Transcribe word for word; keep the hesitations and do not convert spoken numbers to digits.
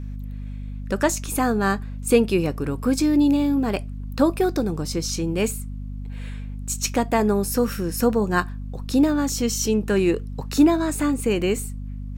渡嘉敷さんはせんきゅうひゃくろくじゅうにねん生まれ、東京都のご出身です。父方の祖父祖母が沖縄出身という沖縄三世です。